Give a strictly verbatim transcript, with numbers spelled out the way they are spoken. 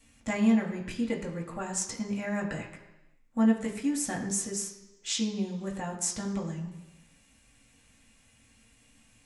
Diana repeated the request in Arabic, one of the few sentences she knew without stumbling.